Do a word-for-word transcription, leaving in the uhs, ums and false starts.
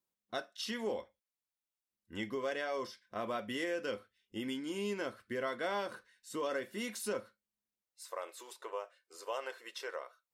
От чего? Не говоря уж об обедах, именинах, пирогах, суарефиксах, с французского «званых вечерах»,